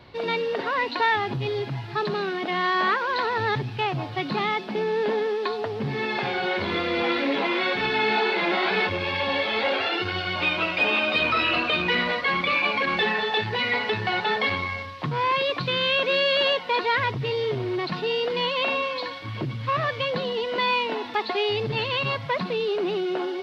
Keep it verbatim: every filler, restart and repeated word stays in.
नन्हा सा दिल हमारा कैसा जादू, कोई तेरी तरह दिल नशीने हो गई मैं पसीने पसीने।